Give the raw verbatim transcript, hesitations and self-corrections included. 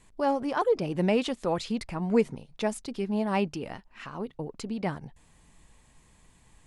Well, the other day the Major thought he'd come with me, just to give me an idea how it ought to be done.